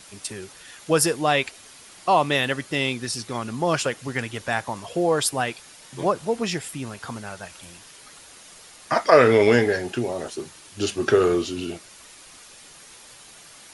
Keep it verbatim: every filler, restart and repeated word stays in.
to? Was it like, oh man, everything, this is going to mush, like we're going to get back on the horse? Like what, what was your feeling coming out of that game? I thought they were going to win game two, honestly, just because